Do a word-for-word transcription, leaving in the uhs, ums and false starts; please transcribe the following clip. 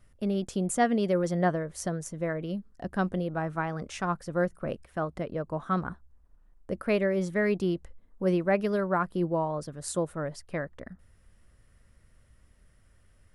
In eighteen seventy, there was another of some severity, accompanied by violent shocks of earthquake felt at Yokohama. The crater is very deep, with irregular rocky walls of a sulfurous character.